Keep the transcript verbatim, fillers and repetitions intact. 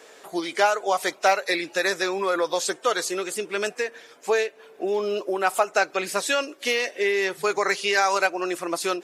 perjudicar o afectar el interés de uno de los dos sectores, sino que simplemente fue un, una falta de actualización que eh, fue corregida ahora con una información